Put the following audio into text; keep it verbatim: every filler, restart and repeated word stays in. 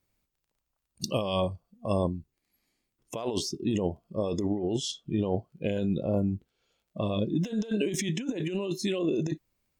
uh, um, follows, you know, uh, the rules, you know, and and uh, then then if you do that, you know, you know, the, the